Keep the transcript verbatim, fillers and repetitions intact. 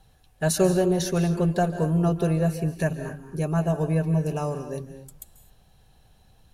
Las órdenes suelen contar con una autoridad interna, llamada Gobierno de la Orden.